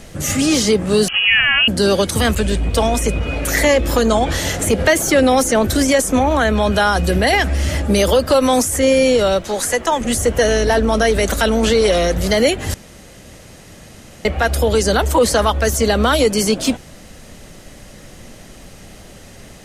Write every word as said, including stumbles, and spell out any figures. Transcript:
Puis j'ai besoin de retrouver un peu de temps, c'est très prenant, c'est passionnant, c'est enthousiasmant, un mandat de maire, mais recommencer pour sept ans, en plus là le mandat il va être rallongé d'une année, c'est pas trop raisonnable, il faut savoir passer la main, il y a des équipes